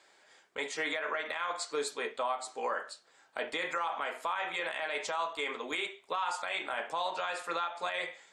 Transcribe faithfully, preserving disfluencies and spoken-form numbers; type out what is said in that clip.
Make sure you get it right now exclusively at Doc Sports. I did drop my five unit N H L game of the week last night, and I apologize for that play.